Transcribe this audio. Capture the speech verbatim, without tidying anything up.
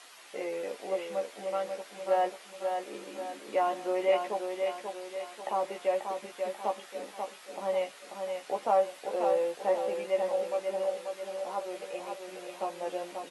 e, ulaşım açısından çok güzel, güzel yani böyle çok böyle çok tabiri caizse hani hani o tarz e, serserilerin olmadığını, daha böyle emekli insanların